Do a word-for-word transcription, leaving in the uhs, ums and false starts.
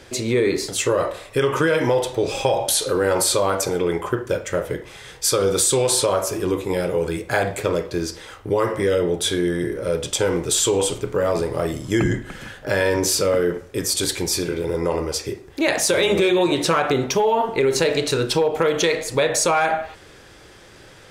to use. That's right. It'll create multiple hops around sites and it'll encrypt that traffic. So the source sites that you're looking at or the ad collectors won't be able to uh, determine the source of the browsing, that is you, and so it's just considered an anonymous hit. Yeah, so in Google you type in Tor, it'll take you to the Tor project's website.